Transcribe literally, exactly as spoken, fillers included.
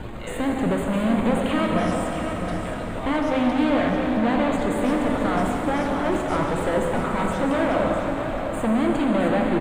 Sent to this man is countless. Every year, letters to Santa Claus flood post offices across the world, cementing their reputation